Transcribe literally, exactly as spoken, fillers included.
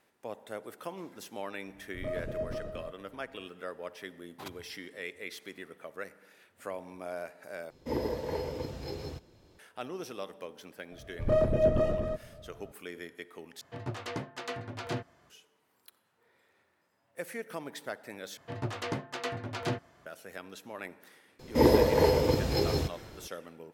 But uh, we've come this morning to uh, to worship God, and if Michael and Linda are watching, we, we wish you a, a speedy recovery from... Uh, uh, I know there's a lot of bugs and things doing their rounds at the moment, so hopefully the, the cold... If you'd come expecting us Bethlehem this morning, you would think that's not the sermon will